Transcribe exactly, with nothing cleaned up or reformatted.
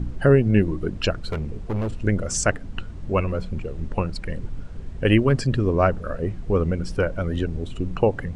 Harry knew that Jackson would not linger a second when a messenger of importance came, and he went into the library where the minister and the general stood talking.